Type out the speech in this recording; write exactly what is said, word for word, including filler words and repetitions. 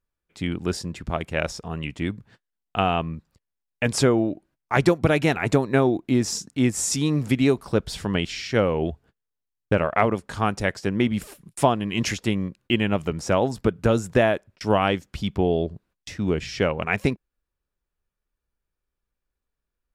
to listen to podcasts on YouTube. Um, and so I don't, but again, I don't know, is, is seeing video clips from a show that are out of context and maybe f- fun and interesting in and of themselves, but does that drive people to a show? And I think